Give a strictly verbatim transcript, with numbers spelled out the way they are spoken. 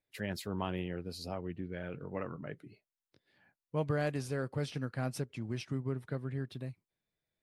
transfer money, or this is how we do that, or whatever it might be. Well, Brad, is there a question or concept you wished we would have covered here today?